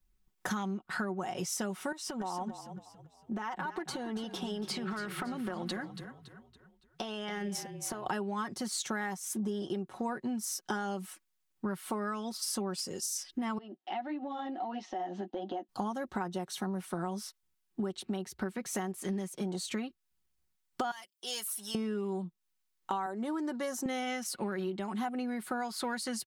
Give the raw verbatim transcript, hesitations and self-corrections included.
come her way. So first of all, that opportunity came to her from a builder. And so I want to stress the importance of referral sources. Now, everyone always says that they get all their projects from referrals, which makes perfect sense in this industry. But if you are new in the business or you don't have any referral sources,